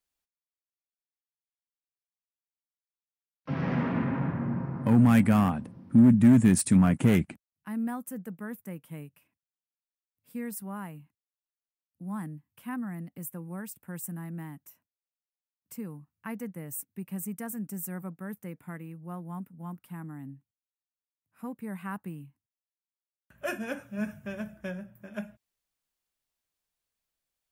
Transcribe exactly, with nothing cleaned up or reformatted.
Oh my God, who would do this to my cake? I melted the birthday cake. Here's why. one. Cameron is the worst person I met. two. I did this because he doesn't deserve a birthday party. Well, womp womp Cameron. Hope you're happy.